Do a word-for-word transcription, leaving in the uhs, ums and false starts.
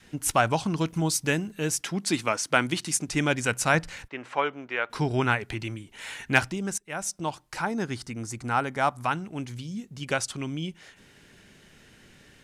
Zwei-Wochen-Rhythmus, denn es tut sich was beim wichtigsten Thema dieser Zeit, den Folgen der Corona-Epidemie. Nachdem es erst noch keine richtigen Signale gab, wann und wie die Gastronomie